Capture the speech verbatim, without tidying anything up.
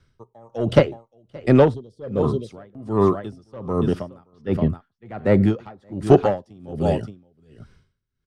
are okay. And those are the suburbs, right? Hoover is a suburb, if I'm not mistaken. They got that good high school football team over there.